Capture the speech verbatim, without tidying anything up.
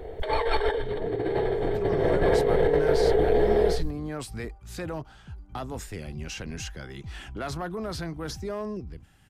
Nuevas vacunas a niñas y niños de cero a doce años en Euskadi. Las vacunas en cuestión de